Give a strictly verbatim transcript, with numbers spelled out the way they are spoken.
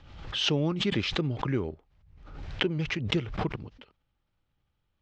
سون یہِ رِشتہٕ مۄکلیو تہٕ مےٚ چھُ دِل پھُٹمُت